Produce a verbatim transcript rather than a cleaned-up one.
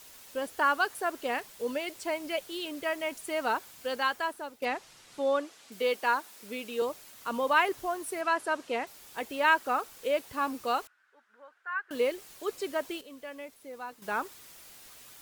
प्रस्तावकसभकेँ उमेद छनि जे ई इंटरनेट सेवा प्रदातासभकेँ phone, data, video आ mobile phone सेवासभकेँ अँटिया कऽ एक ठाम कऽ उपभोक्ताक लेल उच्च गति इंटरनेट सेवाक दाम